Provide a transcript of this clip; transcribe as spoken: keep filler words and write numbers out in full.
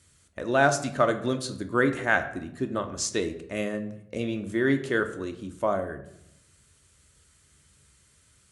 At last he caught a glimpse of the great hat that he could not mistake, and, aiming very carefully, he fired.